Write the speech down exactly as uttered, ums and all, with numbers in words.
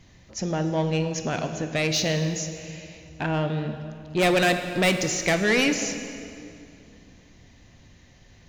some of my longings, my observations. Um, yeah, when I made discoveries,